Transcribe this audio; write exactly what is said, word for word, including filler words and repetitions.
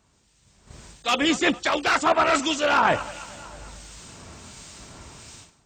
कभी सिर्फ चौदह सौ बरस गुजरा है।